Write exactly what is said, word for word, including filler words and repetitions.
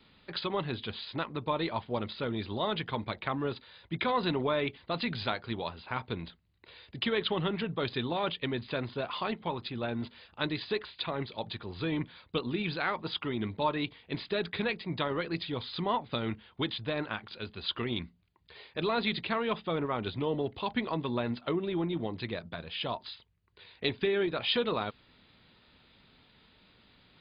Someone has just snapped the body off one of Sony's larger compact cameras, because in a way, that's exactly what has happened. The Q X one hundred boasts a large image sensor, high-quality lens, and a six times optical zoom, but leaves out the screen and body, instead connecting directly to your smartphone, which then acts as the screen. It allows you to carry your phone around as normal, popping on the lens only when you want to get better shots. In theory, that should allow